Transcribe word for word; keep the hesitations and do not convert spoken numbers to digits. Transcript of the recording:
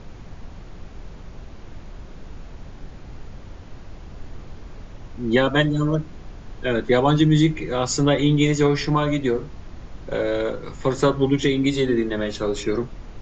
Ya ben yanlış, evet, yabancı müzik aslında İngilizce hoşuma gidiyor. Ee, fırsat buldukça İngilizce de dinlemeye çalışıyorum.